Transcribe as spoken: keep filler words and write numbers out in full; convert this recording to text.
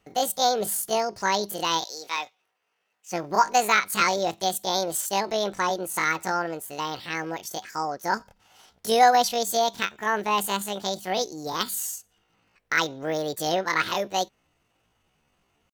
This game is still played today at Evo. So what does that tell you if this game is still being played in side tournaments today and how much it holds up? Do I wish we see a Capcom versus S N K three? Yes. I really do, but I hope they